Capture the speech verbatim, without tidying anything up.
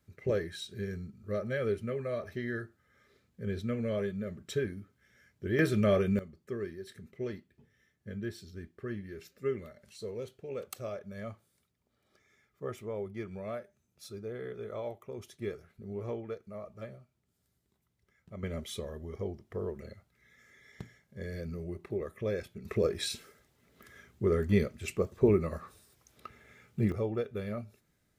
place. And right now there's no knot here, and there's no knot in number two. There is a knot in number three. It's complete. And this is the previous through line. So let's pull that tight now. First of all, we get them right. See there, they're all close together. And we'll hold that knot down. I mean, I'm sorry, we'll hold the pearl down. And we'll pull our clasp in place with our gimp, just by pulling our needle. Hold that down.